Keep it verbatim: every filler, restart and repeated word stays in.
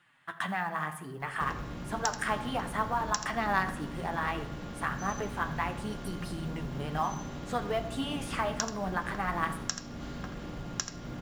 ลัคนาราศีนะคะสำหรับใครที่อยากทราบว่าลัคนาราศีคืออะไรสามารถไปฟังได้ที่ อี พี หนึ่งเลยเนาะส่วนเว็บที่ใช้คำนวณลัคนาราศี